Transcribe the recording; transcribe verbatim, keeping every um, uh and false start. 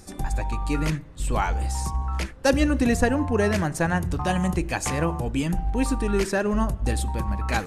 hasta que queden suaves. También utilizaré un puré de manzana totalmente casero, o bien puedes utilizar uno del supermercado.